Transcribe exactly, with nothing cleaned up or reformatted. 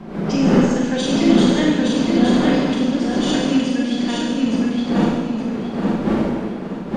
Dieses verschiedene Sprechen, verschiedene Sprechen, Tools, Sprechen, Sprechen, Sprechen,